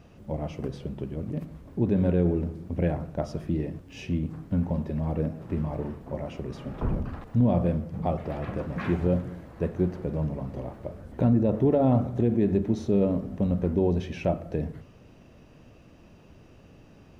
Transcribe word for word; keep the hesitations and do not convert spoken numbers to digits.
orașului Sfântul Gheorghe. U D M R-ul vrea ca să fie și în continuare primarul orașului Sfântul Gheorghe. Nu avem altă alternativă decât pe domnul Anton Rapad. Candidatura trebuie depusă până pe douăzeci și șapte